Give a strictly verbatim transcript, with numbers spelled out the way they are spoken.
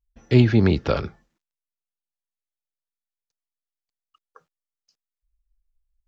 Heavy metal.